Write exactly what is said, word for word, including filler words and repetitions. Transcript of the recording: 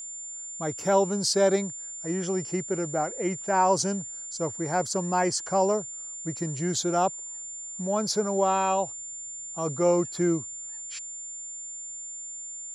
My Kelvin setting, I usually keep it at about eight thousand. So if we have some nice color, we can juice it up. Once in a while, I'll go to